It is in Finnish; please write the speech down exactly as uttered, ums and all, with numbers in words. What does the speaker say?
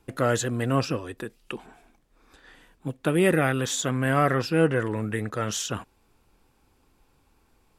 aikaisemmin osoitettu. Mutta vieraillessamme Aaro Söderlundin kanssa